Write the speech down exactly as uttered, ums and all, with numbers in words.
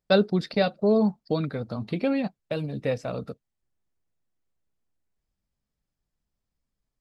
कल पूछ के आपको फोन करता हूँ, ठीक है भैया? कल मिलते हैं, ऐसा हो तो।